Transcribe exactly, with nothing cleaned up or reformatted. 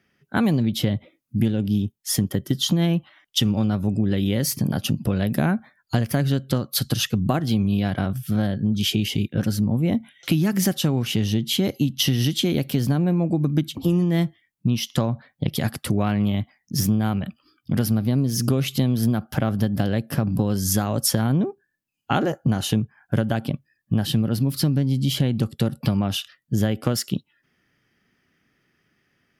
a mianowicie biologii syntetycznej, czym ona w ogóle jest, na czym polega, ale także to, co troszkę bardziej mnie jara w dzisiejszej rozmowie, jak zaczęło się życie i czy życie, jakie znamy, mogłoby być inne niż to, jakie aktualnie znamy. Rozmawiamy z gościem z naprawdę daleka, bo zza oceanu, ale naszym rodakiem. Naszym rozmówcą będzie dzisiaj dr Tomasz Zajkowski.